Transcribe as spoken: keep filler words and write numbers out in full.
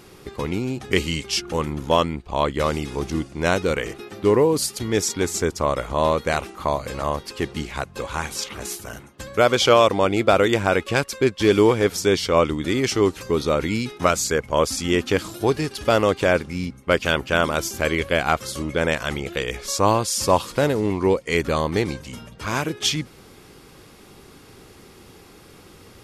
کنی به هیچ عنوان پایانی وجود نداره، درست مثل ستاره ها در کائنات که بی حد و حصر هستند. روش آرمانی برای حرکت به جلو حفظ شالوده شکرگزاری و سپاسیه که خودت بنا کردی و کم کم از طریق افزودن عمیق احساس ساختن اون رو ادامه میدی. هرچی